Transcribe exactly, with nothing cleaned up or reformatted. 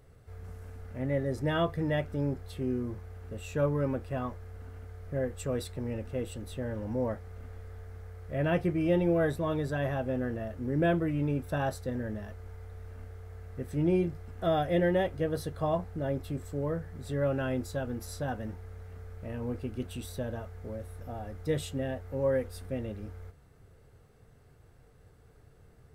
and it is now connecting to the showroom account here at Choice Communications here in Lemoore. And I could be anywhere as long as I have internet. And remember, you need fast internet. If you need uh, internet, give us a call, nine two four, zero nine seven seven, and we could get you set up with uh, DishNet or Xfinity.